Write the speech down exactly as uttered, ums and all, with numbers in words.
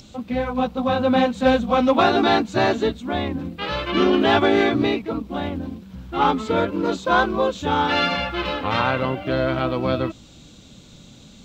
Don't care what the weatherman says, when the weatherman says it's raining, you'll never hear me complaining. I'm certain the sun will shine. I don't care how the weather